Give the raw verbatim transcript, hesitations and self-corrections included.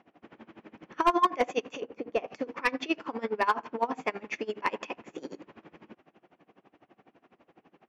How long does it take to get to Kranji Commonwealth War Cemetery by taxi?